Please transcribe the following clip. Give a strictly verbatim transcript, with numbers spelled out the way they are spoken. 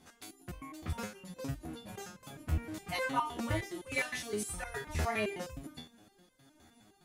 And Mom, when did we actually start training?